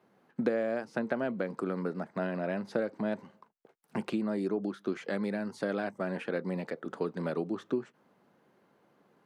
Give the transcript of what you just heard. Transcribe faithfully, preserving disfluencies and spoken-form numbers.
De szerintem ebben különböznek nagyon a rendszerek, mert a kínai robusztus E M I rendszer látványos eredményeket tud hozni, mert robusztus,